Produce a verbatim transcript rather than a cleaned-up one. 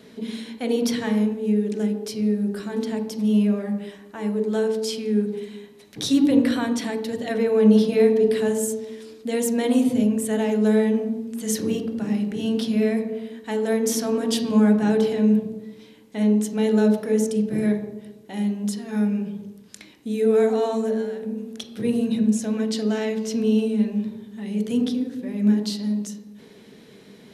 Anytime you would like to contact me, or I would love to keep in contact with everyone here, because there's many things that I learned this week by being here. I learned so much more about him, and my love grows deeper, and um, you are all uh, bringing him so much alive to me, and I thank you very much. And